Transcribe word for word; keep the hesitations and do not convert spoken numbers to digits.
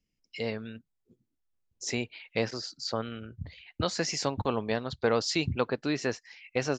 Em, sí, esos son, no sé si son colombianos, pero sí, lo que tú dices, esas